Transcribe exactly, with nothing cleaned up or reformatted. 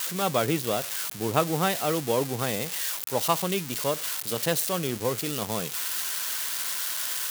সীমা বাঢ়ি যোৱাত বুঢ়াগোহাঁই আৰু বৰগোহাঁয়ে প্ৰশাসনিক দিশত যথেষ্ট নিৰ্ভৰশীল নহয়।